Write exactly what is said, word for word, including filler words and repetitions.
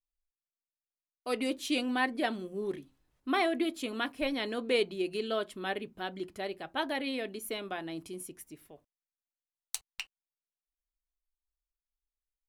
Odiochieng' mar Jamhuri. Mae odiochieng' ma Kenya nobedie gi loch mar Republic tarik apar gariyo Disemba nineteen sixty-four.